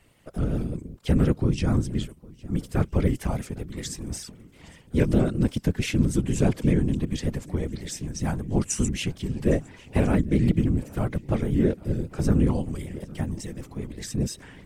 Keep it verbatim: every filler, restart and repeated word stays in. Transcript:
e, kenara koyacağınız bir miktar parayı tarif edebilirsiniz. Ya da nakit akışınızı düzeltme yönünde bir hedef koyabilirsiniz. Yani borçsuz bir şekilde her ay belli bir miktarda parayı e, kazanıyor olmayı kendinize hedef koyabilirsiniz.